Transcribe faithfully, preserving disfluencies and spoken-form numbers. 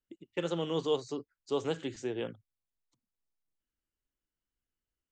Ich kenne das immer nur so aus, so, so aus Netflix-Serien.